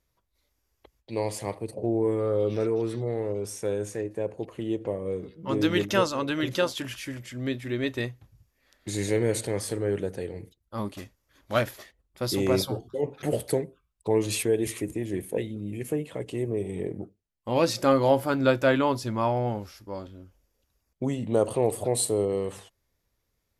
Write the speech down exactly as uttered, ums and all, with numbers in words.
Non, c'est un peu trop. Euh, malheureusement, euh, ça, ça a été approprié par euh, En des, des bons deux mille quinze, en deux mille quinze, tu, le- tu, le- tu le mets, tu les mettais. J'ai jamais acheté un seul maillot de la Thaïlande. Ah, ok. Bref, de toute façon, Et passons. pourtant, pourtant, quand j'y suis allé cet été, j'ai failli, j'ai failli craquer, mais bon. En vrai, si t'es un grand fan de la Thaïlande, c'est marrant. Je sais pas. c'est- Oui, mais après en France, euh,